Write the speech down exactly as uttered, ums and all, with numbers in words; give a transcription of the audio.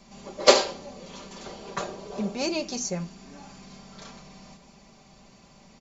империя кесем.